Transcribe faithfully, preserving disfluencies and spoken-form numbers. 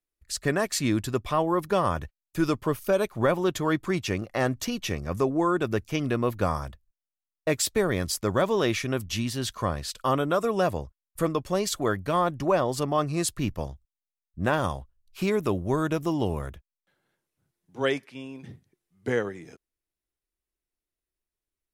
connects you to the power of God through the prophetic revelatory preaching and teaching of the Word of the Kingdom of God. Experience the revelation of Jesus Christ on another level from the place where God dwells among His people. Now, hear the word of the Lord. Breaking barriers.